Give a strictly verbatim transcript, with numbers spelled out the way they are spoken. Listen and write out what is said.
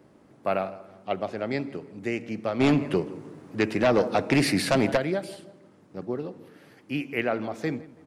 para almacenamiento de equipamiento destinado a crisis sanitarias, ¿de acuerdo? Y el almacén